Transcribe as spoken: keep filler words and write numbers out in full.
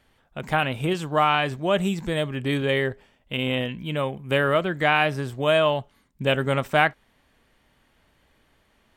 uh, kind of his rise, what he's been able to do there. And, you know, there are other guys as well that are going to factor.